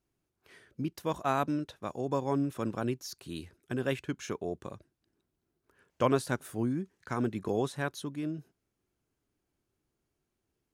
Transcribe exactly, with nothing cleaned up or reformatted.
Mittwochabend war Oberon von Branitzky, eine recht hübsche Oper. Donnerstag früh kamen die Großherzogin